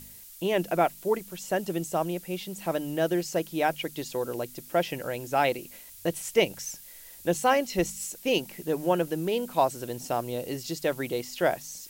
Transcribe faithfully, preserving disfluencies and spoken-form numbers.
And about forty percent of insomnia patients have another psychiatric disorder like depression or anxiety. That stinks. Now, scientists think that one of the main causes of insomnia is just everyday stress.